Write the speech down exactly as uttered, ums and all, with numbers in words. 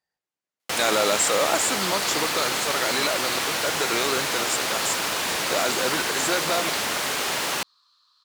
لا لا لا س- احسن ماتش برضه عايز اتفرج عليه، لا لما كنت قد الرياضه انت نفسك احسن. عايز اقابل ازاي بقى